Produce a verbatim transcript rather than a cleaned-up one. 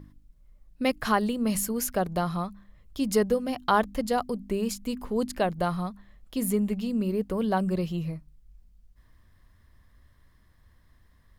ਮੈਂ ਖਾਲੀ ਮਹਿਸੂਸ ਕਰਦਾ ਹਾਂ ਕਿ ਜਦੋਂ ਮੈਂ ਅਰਥ ਜਾਂ ਉਦੇਸ਼ ਦੀ ਖੋਜ ਕਰਦਾ ਹਾਂ ਕਿ ਜ਼ਿੰਦਗੀ ਮੇਰੇ ਤੋਂ ਲੰਘ ਰਹੀ ਹੈ।